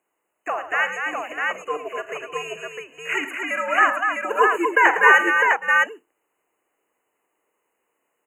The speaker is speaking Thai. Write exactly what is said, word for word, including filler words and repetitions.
ก่อนหน้านี้ก่อนหน้านี้ตัวปกติดีใครจะไม่รู้ล่ะว่าเขาคิดแบบนั้นแบบนั้น